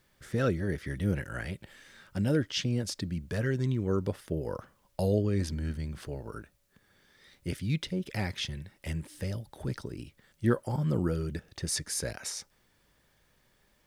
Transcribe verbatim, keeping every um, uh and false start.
Failure, if you're doing it right, another chance to be better than you were before, always moving forward. If you take action and fail quickly, you're on the road to success.